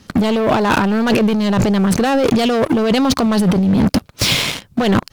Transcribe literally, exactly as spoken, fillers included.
ya lo, a, la, a la norma que tiene la pena más grave, ya lo, lo veremos con más detenimiento. Bueno,